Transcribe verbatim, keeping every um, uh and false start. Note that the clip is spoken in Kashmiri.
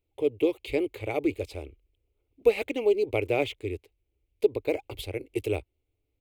کھۄتہٕ دۄہ کھٮ۪ن خرابٕے گژھان۔ بہٕ ہیٚکہٕ نہٕ وۄنۍ یہِ برداشت کٔرتھ تہٕ بہٕ کرٕ افسرن اطلاع۔